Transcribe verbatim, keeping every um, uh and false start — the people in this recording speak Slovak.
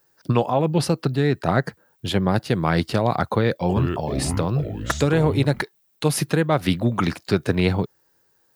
No alebo sa to deje tak, že máte majiteľa, ako je Owen Oyston, ktorého inak, to si treba vygoogliť, to je ten jeho